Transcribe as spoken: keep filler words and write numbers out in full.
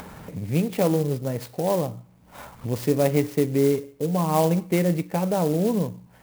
vinte alunos na escola, você vai receber uma aula inteira de cada aluno